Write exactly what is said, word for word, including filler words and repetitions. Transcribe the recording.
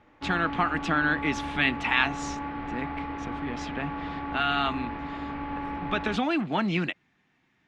Turner, punt returner, is fantastic, except for yesterday. Um, but there's only one unit.